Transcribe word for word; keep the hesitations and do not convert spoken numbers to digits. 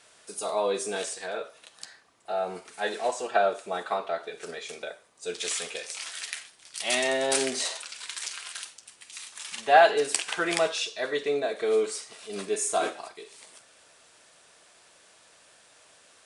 It's always nice to have. Um, I also have my contact information there, so just in case. And that is pretty much everything that goes in this side pocket.